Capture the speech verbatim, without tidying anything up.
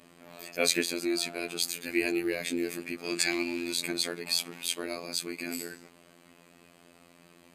Ask yourself, think it's too bad. Just have you had any reaction to it from people in town when this kind of started to spread out last weekend, or?